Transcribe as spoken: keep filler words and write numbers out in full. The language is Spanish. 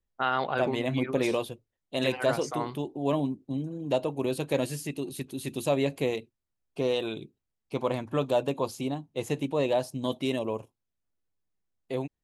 Ah, algún También es muy virus. peligroso. En el Tienes caso, tú, razón. tú, bueno, un, un dato curioso que no sé si tú, si tú, si tú sabías que, que, el, que, por ejemplo, el gas de cocina, ese tipo de gas no tiene olor.